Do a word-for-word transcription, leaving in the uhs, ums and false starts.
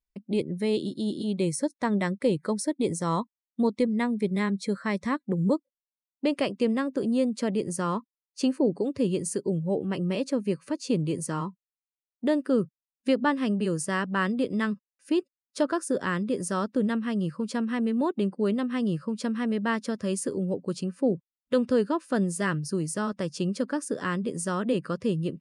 Điện vê i i đề xuất tăng đáng kể công suất điện gió, một tiềm năng Việt Nam chưa khai thác đúng mức. Bên cạnh tiềm năng tự nhiên cho điện gió, chính phủ cũng thể hiện sự ủng hộ mạnh mẽ cho việc phát triển điện gió. Đơn cử, việc ban hành biểu giá bán điện năng (ép i tê) cho các dự án điện gió từ năm hai nghìn không trăm hai mươi mốt đến cuối năm hai nghìn không trăm hai mươi ba cho thấy sự ủng hộ của chính phủ, đồng thời góp phần giảm rủi ro tài chính cho các dự án điện gió để có thể nghiệm